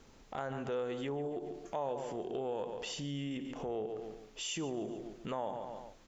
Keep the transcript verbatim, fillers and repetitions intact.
and you of all people should know